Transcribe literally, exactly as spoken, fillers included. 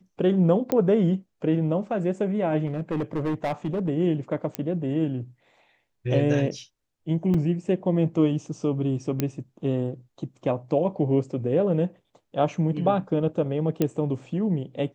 para ele não poder ir, para ele não fazer essa viagem, né? Para ele aproveitar a filha dele, ficar com a filha dele. É, Verdade. inclusive, você comentou isso sobre, sobre esse, é, que, que ela toca o rosto dela, né? Eu acho muito Uhum. bacana também uma questão do filme, é